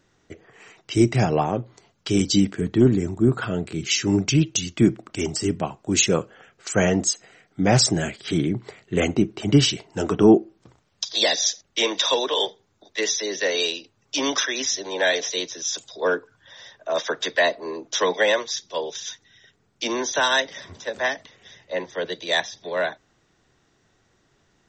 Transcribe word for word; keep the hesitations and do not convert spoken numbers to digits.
Titala, Keji Pyodu Lingu Kangi Shungji Jidu Genziba Gusho, Franz Messner He, Landip Tindishi, Nangado. Yes, in total, this is a increase in the United States' support uh, for Tibetan programs, both inside Tibet and for the diaspora